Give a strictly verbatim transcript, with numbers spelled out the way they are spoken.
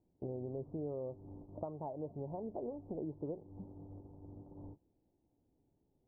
You know, you may feel some tightness in your hands, but you'll get used to it.